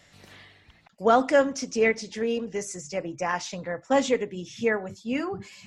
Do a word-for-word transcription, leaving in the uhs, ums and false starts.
Welcome to Dare to Dream. This is Debbie Dashinger. Pleasure to be here with you